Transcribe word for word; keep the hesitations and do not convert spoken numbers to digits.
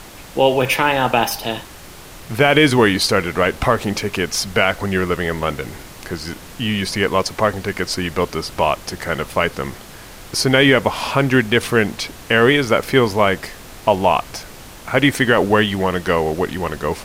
Well, we're trying our best here. That is where you started, right? Parking tickets back when you were living in London. Because you used to get lots of parking tickets, so you built this bot to kind of fight them. So now you have a hundred different areas. That feels like a lot. How do you figure out where you want to go or what you want to go for?